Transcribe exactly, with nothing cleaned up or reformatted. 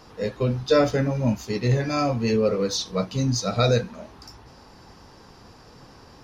އެކުއްޖާ ފެނުމުން ފިރިހެނާއަށް ވީވަރުވެސް ވަކިން ސަހަލެއް ނޫން